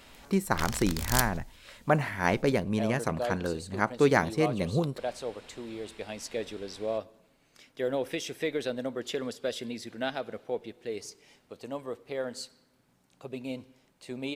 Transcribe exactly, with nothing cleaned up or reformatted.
ที่สาม สี่ ห้านะมันหายไปอย่างมีนัยสำคัญเลยนะครับตัวอย่างเช่นอย่างหุ้นThere are no official figures on the number of children with special needs who do not have an appropriate place, but the number of parents coming in to meet